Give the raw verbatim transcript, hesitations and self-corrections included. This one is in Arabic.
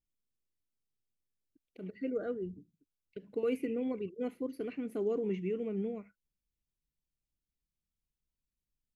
طب ده حلو قوي. طب كويس ان هم بيدونا فرصه ان احنا نصوره، مش بيقولوا ممنوع.